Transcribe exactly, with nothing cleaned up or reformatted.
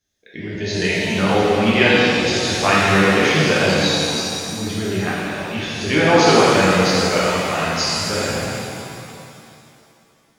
revisiting, you know, old media to, to find new revelations. That was was really ha- useful to do, and also like learning stuff about plants. But,